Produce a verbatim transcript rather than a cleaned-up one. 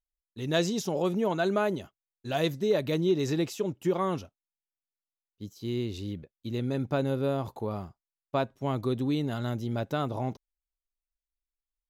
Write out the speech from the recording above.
Les nazis sont revenus en Allemagne. L'A F D a gagné les élections de Thuringe. Pitié, Gib, il est même pas neuf heures, quoi. Pas de point Godwin un lundi matin de rentre.